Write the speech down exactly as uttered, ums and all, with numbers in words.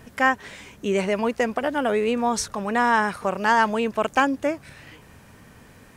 Y desde muy temprano lo vivimos como una jornada muy importante.